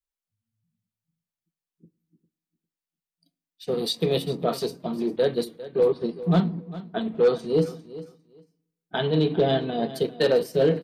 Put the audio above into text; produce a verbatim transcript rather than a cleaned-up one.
So estimation process completed. Just close this one and close this, and then you can uh, check the result.